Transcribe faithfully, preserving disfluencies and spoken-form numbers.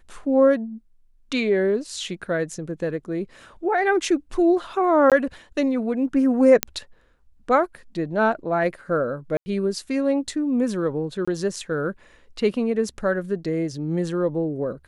"Poor dears," she cried sympathetically. "Why don't you pull hard? Then you wouldn't be whipped." Buck did not like her, but he was feeling too miserable to resist her, taking it as part of the day's miserable work.